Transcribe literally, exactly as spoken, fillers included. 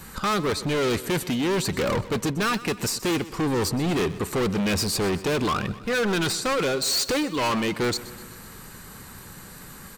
Congress nearly fifty years ago, but did not get the state approvals needed before the necessary deadline. Here in Minnesota, state lawmakers